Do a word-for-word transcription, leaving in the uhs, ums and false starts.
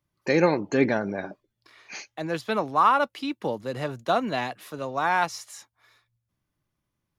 They don't dig on that. And there's been a lot of people that have done that for the last